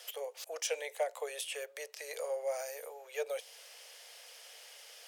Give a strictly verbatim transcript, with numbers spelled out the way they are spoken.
učenika koji će biti ovaj, u jednoj